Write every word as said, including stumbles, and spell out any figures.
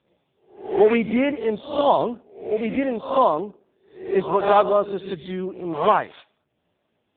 What we did in song, what we did in song is what God wants us to do in life.